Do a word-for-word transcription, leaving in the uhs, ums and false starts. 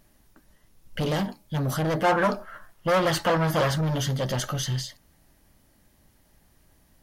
Pilar, la mujer de Pablo, lee las palmas de las manos entre otras cosas.